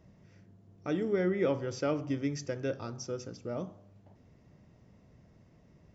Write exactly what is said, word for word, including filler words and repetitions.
are you wary of yourself giving standard answers as well